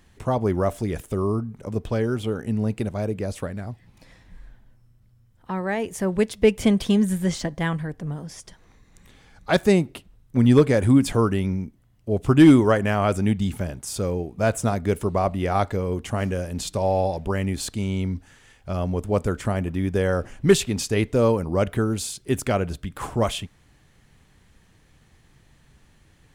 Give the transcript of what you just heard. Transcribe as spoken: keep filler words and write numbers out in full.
probably roughly a third of the players are in Lincoln, if I had to guess right now. All right. So which Big Ten teams does this shutdown hurt the most? I think when you look at who it's hurting, well, Purdue right now has a new defense, so that's not good for Bob Diaco trying to install a brand new scheme um, with what they're trying to do there. Michigan State, though, and Rutgers, it's got to just be crushing